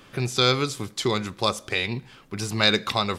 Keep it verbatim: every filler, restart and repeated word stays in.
conservers with two hundred plus ping, which has made it kind of